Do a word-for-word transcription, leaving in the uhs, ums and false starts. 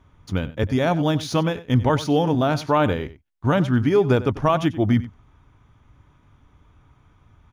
At the Avalanche Summit in Barcelona last Friday, Grimes revealed that the project will be